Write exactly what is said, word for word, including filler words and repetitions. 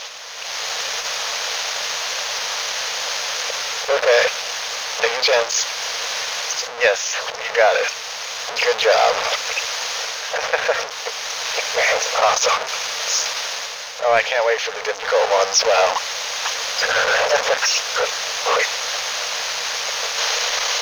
Okay. Take a chance. Yes, you got it. Good job. That's awesome. Oh, I can't wait for the difficult ones. Wow.